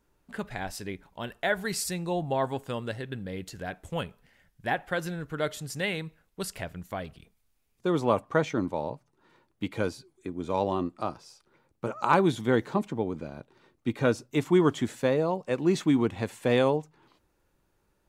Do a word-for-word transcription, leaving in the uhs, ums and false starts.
capacity on every single Marvel film that had been made to that point. That president of production's name was Kevin Feige. There was a lot of pressure involved because it was all on us. But I was very comfortable with that because if we were to fail, at least we would have failed